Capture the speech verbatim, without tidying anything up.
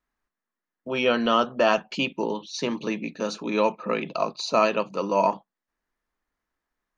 We are not bad people simply because we operate outside of the law.